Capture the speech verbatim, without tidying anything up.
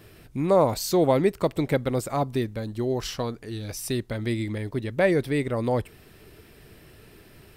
Na, szóval mit kaptunk ebben az update-ben? Gyorsan, szépen végigmegyünk. Ugye bejött végre a nagy